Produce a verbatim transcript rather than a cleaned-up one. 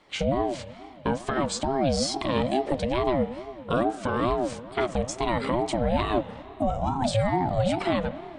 twelve or five stories uh, you put together uh, five athletes that are hard to read. What was your, what was your kind of